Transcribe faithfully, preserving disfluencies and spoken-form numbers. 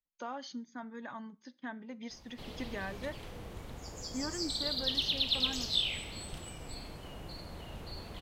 Daha şimdi sen böyle anlatırken bile bir sürü fikir geldi. Diyorum ki böyle şey falan yapalım.